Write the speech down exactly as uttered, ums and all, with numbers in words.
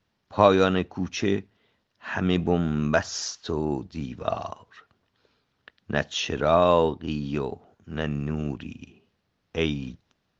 پایان کوچه همه بنبست و دیوار، نه چراغی و نه نوری ای